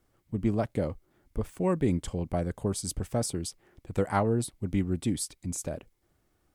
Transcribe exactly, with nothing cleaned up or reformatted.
would be let go before being told by the course's professors that their hours would be reduced instead.